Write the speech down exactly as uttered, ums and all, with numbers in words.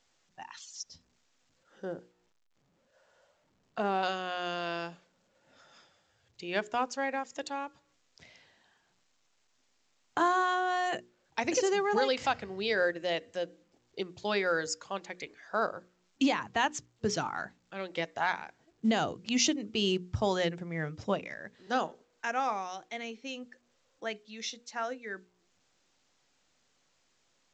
best? Huh. Uh, do you have thoughts right off the top? Uh, I think so it's they were really like, fucking weird that the employer is contacting her. Yeah, that's bizarre. I don't get that. No, you shouldn't be pulled in from your employer. No. At all. And I think, like, you should tell your